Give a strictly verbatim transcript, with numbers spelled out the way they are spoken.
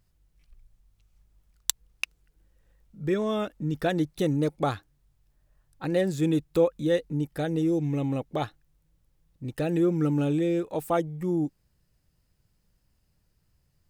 Bewa nika ni kyɛn nɛ kpa, anɛ nzuen etɔ yɛ nika ni yo mla-mla kpa, nika ni yo mla-mla le ɔfaju